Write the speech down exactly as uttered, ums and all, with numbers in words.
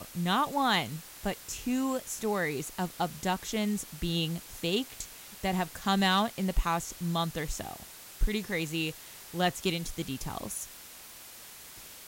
not one, but two stories of abductions being faked that have come out in the past month or so. Pretty crazy. Let's get into the details.